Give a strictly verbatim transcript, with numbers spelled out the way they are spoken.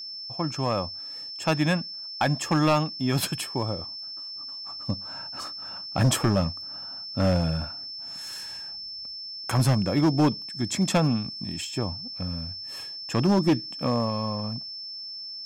헐 좋아요. 차디는 안촐랑이어서 좋아요. 안촐랑. 에. 감사합니다. 이거 뭐 그 칭찬이시죠? 에. 저도 뭐 이렇게 어,